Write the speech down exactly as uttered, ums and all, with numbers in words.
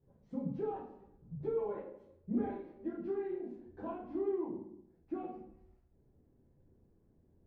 So just do it. Make your dreams come true. Just